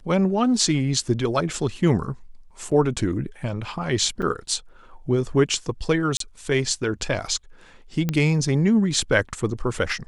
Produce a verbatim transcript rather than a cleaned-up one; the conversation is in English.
When one sees the delightful humor, fortitude, and high spirits with which the players face their task, he gains a new respect for the profession.